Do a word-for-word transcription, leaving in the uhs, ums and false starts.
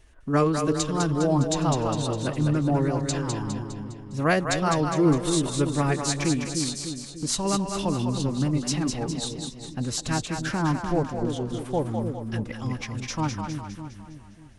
Rose the time-worn towers of the immemorial town, the red-tiled roofs of the bright streets, the solemn columns of many temples, and the statue-crowned portals of the Forum and the Arch of Triumph.